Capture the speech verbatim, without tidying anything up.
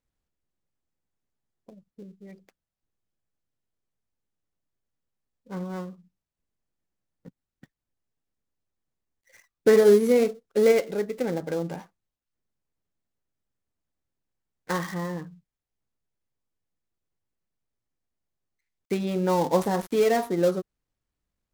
Sí, es cierto. Ajá. Pero dice, le, repíteme la pregunta. Ajá. Sí, no, o sea, sí era filósofo.